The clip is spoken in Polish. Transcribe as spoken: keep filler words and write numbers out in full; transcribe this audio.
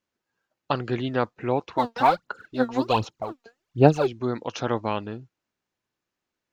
Angelina plotła tak, jak wodospad, ja zaś byłem oczarowany.